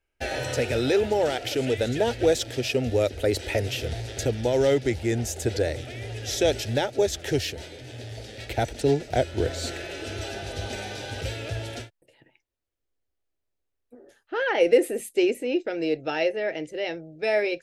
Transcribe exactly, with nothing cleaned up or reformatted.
Take a little more action with a NatWest Cushion Workplace Pension. Tomorrow begins today. Search NatWest Cushion. Capital at risk. Hi, this is Stacy from The Advisor, and today I'm very excited